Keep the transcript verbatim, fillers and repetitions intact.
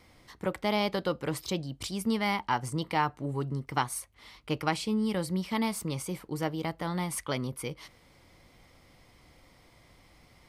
pro které je toto prostředí příznivé a vzniká původní kvas. Ke kvašení rozmíchané směsi v uzavíratelné sklenici